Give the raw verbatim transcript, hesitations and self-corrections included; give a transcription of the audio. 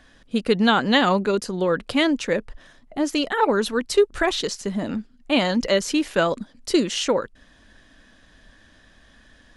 He could not now go to Lord Cantrip, as the hours were too precious to him, and, as he felt, too short.